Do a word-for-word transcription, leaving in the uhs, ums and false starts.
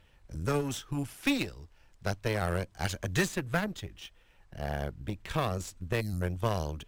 those who feel that they are at a disadvantage uh, because they are involved